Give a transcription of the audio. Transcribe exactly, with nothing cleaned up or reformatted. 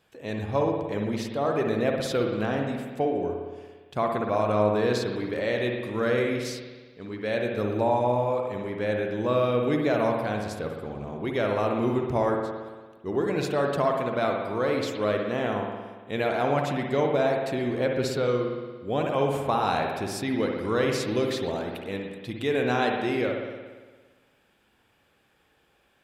and hope. And we started in episode ninety-four talking about all this, and we've added grace, and we've added the law, and we've added love. We've got all kinds of stuff going on. We got a lot of moving parts, but we're going to start talking about grace right now. And I, I want you to go back to episode one oh five to see what grace looks like and to get an idea